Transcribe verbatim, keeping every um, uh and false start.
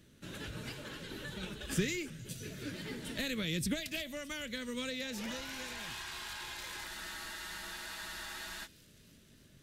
See? Anyway, it's a great day for America, everybody. Yes, indeed.